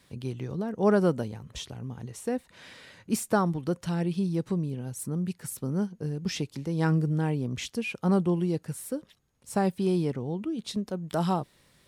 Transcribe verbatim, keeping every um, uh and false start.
geliyorlar. Orada da yanmışlar maalesef. İstanbul'da tarihi yapı mirasının bir kısmını e, bu şekilde yangınlar yemiştir. Anadolu yakası sayfiye yeri olduğu için tabii daha